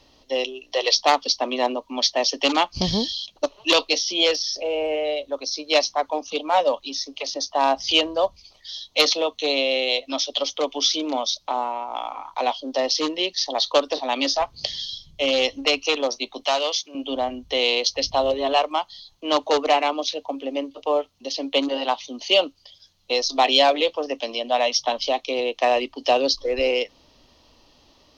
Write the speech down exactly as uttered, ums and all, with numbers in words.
del, del staff está mirando cómo está ese tema. Uh-huh. Lo, lo que sí es, eh, lo que sí ya está confirmado y sí que se está haciendo es lo que nosotros propusimos a, a la Junta de Síndics, a las Cortes, a la mesa, eh, de que los diputados durante este estado de alarma no cobráramos el complemento por desempeño de la función. Es variable, pues dependiendo a la distancia que cada diputado esté de